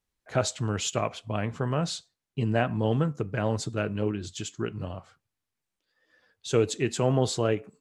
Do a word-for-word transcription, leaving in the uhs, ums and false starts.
customer stops buying from us, in that moment, the balance of that note is just written off. So it's it's almost like